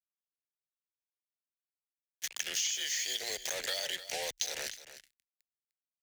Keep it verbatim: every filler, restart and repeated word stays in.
включи фильмы про гарри поттера